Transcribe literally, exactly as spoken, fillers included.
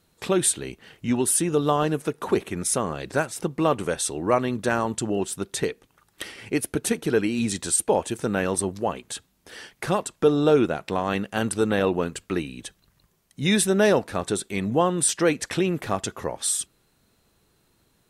Closely, you will see the line of the quick inside. That's the blood vessel running down towards the tip. It's particularly easy to spot if the nails are white. Cut below that line and the nail won't bleed. Use the nail cutters in one straight clean cut across.